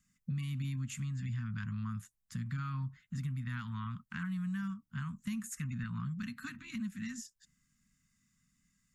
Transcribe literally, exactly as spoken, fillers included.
maybe, which means we have about a month to go. Is it going to be that long? I don't even know. I don't think it's going to be that long, but it could be. And if it is,